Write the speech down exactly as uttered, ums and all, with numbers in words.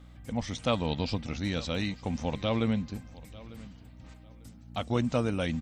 Hemos estado dos o tres días ahí confortablemente a cuenta de la